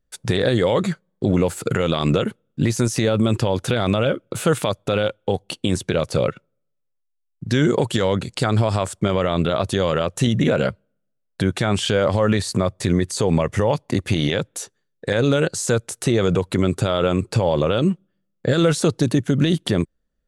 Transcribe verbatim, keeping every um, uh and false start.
Det är jag, Olof Rölander, licensierad mental tränare, författare och inspiratör. Du och jag kan ha haft med varandra att göra tidigare. Du kanske har lyssnat till mitt sommarprat i P ett eller sett tv-dokumentären Talaren eller suttit i publiken